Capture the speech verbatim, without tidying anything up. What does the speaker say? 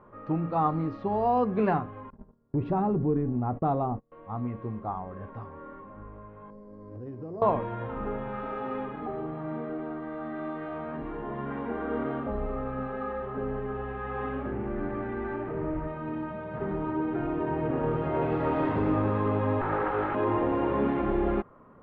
तुमकां आमी सगळ्यांक खुशाल बरी नातालां आमी तुमकां आवडटा. Praise the Lord.